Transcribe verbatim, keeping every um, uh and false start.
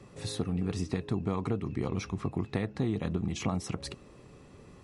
Profesor Univerziteta u Beogradu, Biološkog fakulteta i redovni član Srpske